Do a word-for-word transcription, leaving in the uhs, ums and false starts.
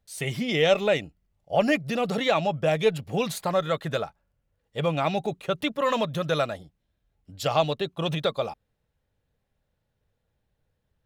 ସେହି ଏୟାର୍‌ଲାଇନ୍ ଅନେକ ଦିନ ଧରି ଆମ ବ୍ୟାଗେଜ୍ ଭୁଲ୍ ସ୍ଥାନରେ ରଖିଦେଲା ଏବଂ ଆମକୁ କ୍ଷତିପୂରଣ ମଧ୍ୟ ଦେଲା ନାହିଁ, ଯାହା ମୋତେ କ୍ରୋଧିତ କଲା।